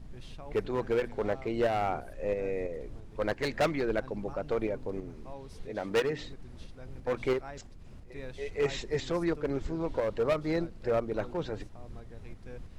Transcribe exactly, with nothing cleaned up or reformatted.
que tuvo que ver con aquella eh, con aquel cambio de la convocatoria con, en Amberes, porque es, es obvio que en el fútbol cuando te van bien, te van bien las cosas.